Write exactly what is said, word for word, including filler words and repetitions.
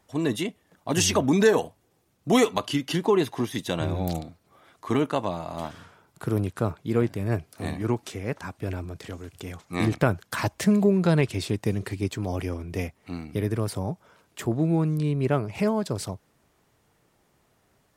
혼내지? 아저씨가 음. 뭔데요? 뭐요? 막 길, 길거리에서 그럴 수 있잖아요. 음. 그럴까봐. 그러니까 이럴 때는 네. 이렇게 답변 한번 드려볼게요. 네. 일단 같은 공간에 계실 때는 그게 좀 어려운데 음. 예를 들어서 조부모님이랑 헤어져서